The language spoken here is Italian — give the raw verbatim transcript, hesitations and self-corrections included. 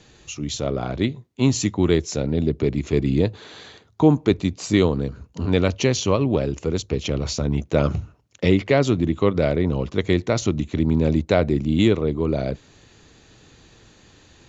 sui salari, insicurezza nelle periferie, competizione nell'accesso al welfare, specie alla sanità. È il caso di ricordare inoltre che il tasso di criminalità degli irregolari